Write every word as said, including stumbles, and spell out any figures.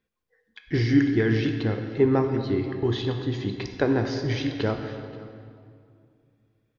Julia Gica est mariée au scientifique Thanas Gica.